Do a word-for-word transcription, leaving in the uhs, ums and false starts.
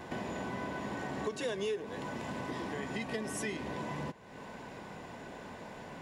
こっちが見えるね。He can see.